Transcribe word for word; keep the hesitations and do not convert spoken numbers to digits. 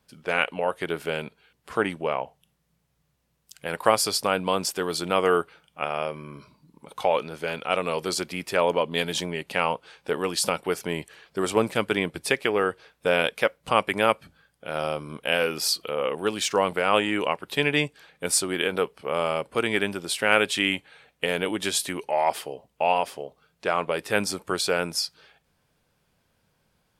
that market event pretty well. And across this nine months, there was another, um, call it an event. I don't know. There's a detail about managing the account that really stuck with me. There was one company in particular that kept popping up um, as a really strong value opportunity. And so we'd end up uh, putting it into the strategy, and it would just do awful, awful, down by tens of percents.